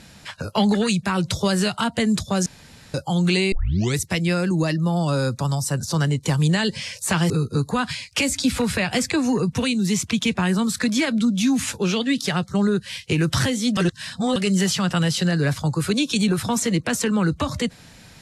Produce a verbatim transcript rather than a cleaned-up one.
Euh, en gros, il parle trois heures, à peine trois heures. Anglais ou espagnol ou allemand euh, pendant sa, son année de terminale, ça reste euh, euh, quoi? Qu'est-ce qu'il faut faire? Est-ce que vous pourriez nous expliquer, par exemple, ce que dit Abdou Diouf aujourd'hui, qui, rappelons-le, est le président de l'Organisation internationale de la francophonie, qui dit le français n'est pas seulement le porte-étendard